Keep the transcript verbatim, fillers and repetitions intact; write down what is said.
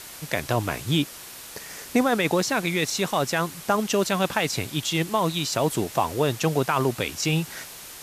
感到满意。另外，美国下个月七号将当周将会派遣一支贸易小组访问中国大陆北京。